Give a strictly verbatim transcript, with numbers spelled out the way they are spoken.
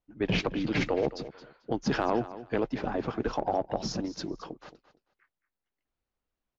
wieder stabil steht und sich auch relativ einfach wieder kann anpassen in Zukunft.